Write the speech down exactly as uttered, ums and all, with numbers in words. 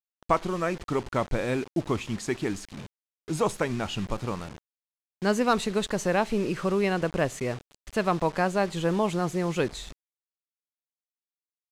patronite.pl ukośnik Sekielski. Zostań naszym patronem. Nazywam się Gośka Serafin i choruję na depresję. Chcę Wam pokazać, że można z nią żyć.